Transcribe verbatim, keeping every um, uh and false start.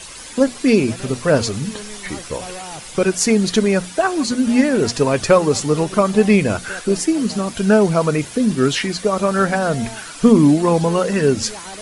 Let be for the present, she thought, but it seems to me a thousand years till I tell this little contadina, who seems not to know how many fingers she's got on her hand, who Romola is.